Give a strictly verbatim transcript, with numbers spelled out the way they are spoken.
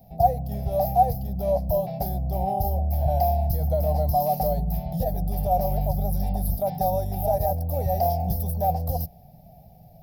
Айкидо, айкидо, от и до. Я здоровый, молодой, я веду здоровый образ жизни, с утра делаю зарядку, я яичницу с мятком.